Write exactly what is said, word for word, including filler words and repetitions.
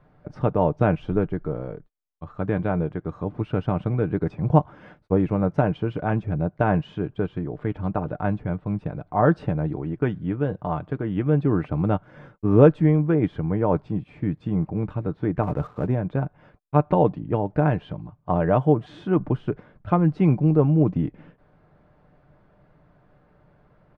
测到暂时的这个核电站的这个核辐射上升的这个情况，所以说呢暂时是安全的，但是这是有非常大的安全风险的。而且呢有一个疑问啊，这个疑问就是什么呢？俄军为什么要继续进攻它的最大的核电站？它到底要干什么啊？然后是不是他们进攻的目的